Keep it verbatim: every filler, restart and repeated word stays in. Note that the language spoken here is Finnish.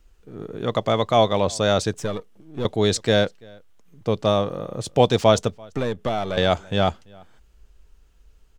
joka päivä kaukalossa ja sitten siellä joku iskee tota, Spotifysta play päälle ja, ja